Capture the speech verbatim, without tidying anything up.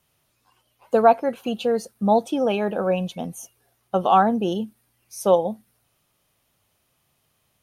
The record features multi-layered arrangements of R and B, soul.